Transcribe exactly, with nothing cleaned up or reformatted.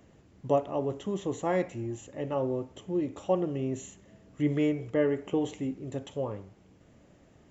but our two societies and our two economies remain very closely intertwined.